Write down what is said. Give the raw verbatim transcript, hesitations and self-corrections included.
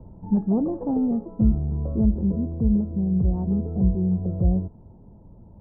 mit wundervollen Gästen, die uns in die Themen mitnehmen werden, in denen wir selbst